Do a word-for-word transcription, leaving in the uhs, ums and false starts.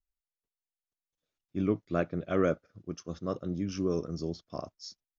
He looked like an Arab, which was not unusual in those parts.